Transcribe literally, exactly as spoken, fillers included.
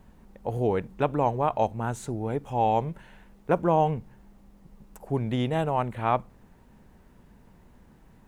โอ้โหรับรองว่าออกมาสวยผอมรับรองหุ่นดีแน่นอนครับ